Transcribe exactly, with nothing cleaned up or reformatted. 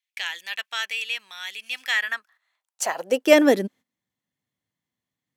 കാൽനടപ്പാതയിലെ മാലിന്യം കാരണം ഛർദ്ദിക്കാൻ വരുന്നു.